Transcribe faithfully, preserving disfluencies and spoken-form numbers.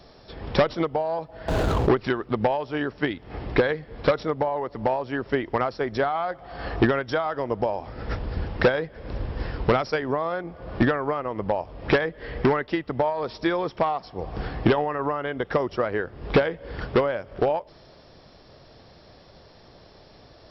Touching the ball with your, the balls of your feet, okay? Touching the ball with the balls of your feet. When I say jog, you're going to jog on the ball, okay? When I say run, you're going to run on the ball, okay? You want to keep the ball as still as possible. You don't want to run into coach right here, okay? Go ahead. Walk.